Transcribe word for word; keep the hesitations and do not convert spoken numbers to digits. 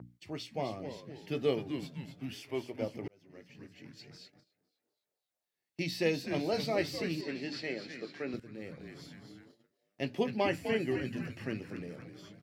responds to those who spoke about the resurrection of Jesus. He says, unless I see in his hands the print of the nails, and put my finger into the print of the nails,